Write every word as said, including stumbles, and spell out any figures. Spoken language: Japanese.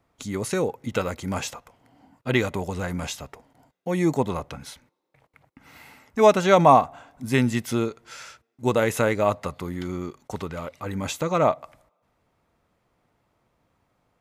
き寄せをいただきましたと、ありがとうございましたということだったんです。で私はまあ前日ご大祭があったということでありましたから、